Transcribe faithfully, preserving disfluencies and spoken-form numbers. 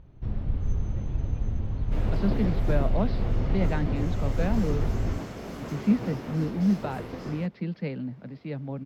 Og så skal de spørge os, hver gang de ønsker at gøre noget. Det sidste lyder umiddelbart mere tiltalende, og det siger Morten